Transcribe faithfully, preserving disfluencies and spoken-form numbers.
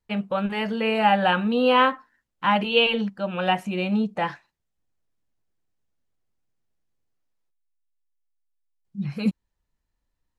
en ponerle a la mía Ariel como la sirenita.